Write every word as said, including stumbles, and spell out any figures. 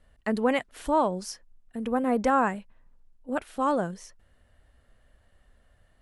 And when it falls, and when I die, what follows?